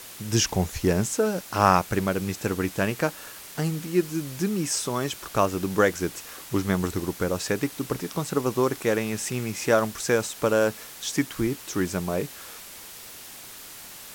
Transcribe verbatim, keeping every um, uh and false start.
desconfiança à primeira-ministra britânica em dia de demissões por causa do Brexit. Os membros do grupo eurocético do Partido Conservador querem assim iniciar um processo para destituir Theresa May.